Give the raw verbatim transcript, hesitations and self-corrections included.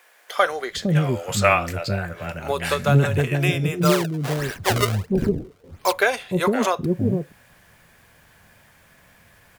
Toin huviksen. Joo, saatana sä. Mutta tota, niin, niin, niin, toi. Okei, joku saat...